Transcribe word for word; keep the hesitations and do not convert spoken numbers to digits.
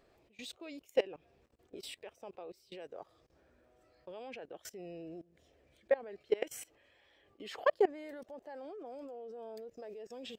jusqu'au X L. Il est super sympa aussi, j'adore. Vraiment j'adore, c'est une super belle pièce. Et je crois qu'il y avait le pantalon, non, dans un autre magasin que j'ai